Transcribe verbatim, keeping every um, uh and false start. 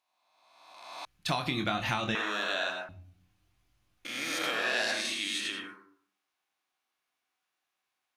talking about how they would, uh,